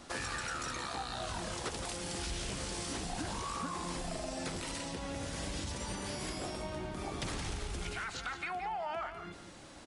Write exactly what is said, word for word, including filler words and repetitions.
Just a few more.